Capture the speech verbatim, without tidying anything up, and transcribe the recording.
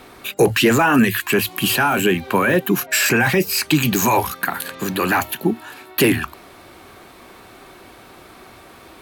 opiewanych przez pisarzy i poetów szlacheckich dworkach, w dodatku tylko.